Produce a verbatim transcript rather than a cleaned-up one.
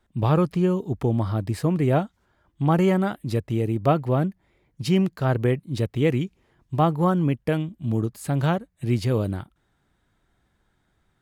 ᱵᱷᱟᱨᱚᱛᱤᱭᱚ ᱩᱯᱚᱢᱚᱦᱟᱫᱤᱥᱚᱢ ᱨᱮᱭᱟᱜ ᱢᱟᱨᱮᱭᱟᱱᱟᱜ ᱡᱟᱹᱛᱤᱭᱟᱹᱨᱤ ᱵᱟᱜᱽᱣᱟᱱ ᱡᱤᱢ ᱠᱚᱨᱵᱮᱴ ᱡᱟᱹᱛᱤᱭᱟᱹᱨᱤ ᱵᱟᱜᱽᱣᱟᱱ ᱢᱤᱫᱴᱟᱝ ᱢᱩᱲᱩᱫ ᱥᱟᱸᱜᱷᱟᱨ ᱨᱤᱡᱷᱟᱹᱣ ᱟᱱᱟᱜ ᱾